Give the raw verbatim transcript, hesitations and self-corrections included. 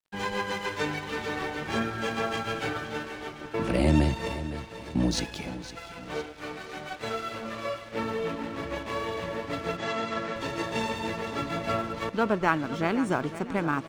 Vreme muzike. Dobar dan vam želi Zorica Premata.